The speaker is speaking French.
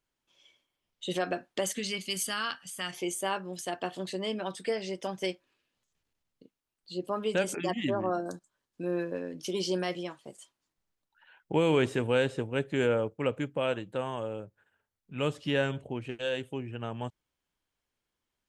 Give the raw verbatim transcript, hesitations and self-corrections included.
Je vais faire, bah, parce que j'ai fait ça, ça a fait ça, bon, ça n'a pas fonctionné, mais en tout cas, j'ai tenté. J'ai pas envie de Ça, laisser la peur oui, euh, me diriger ma vie, en fait. oui, oui, c'est vrai, c'est vrai que euh, pour la plupart des temps, euh, lorsqu'il y a un projet, il faut généralement